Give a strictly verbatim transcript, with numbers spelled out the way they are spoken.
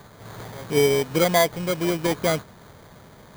E, gram altında bu yıl beklenti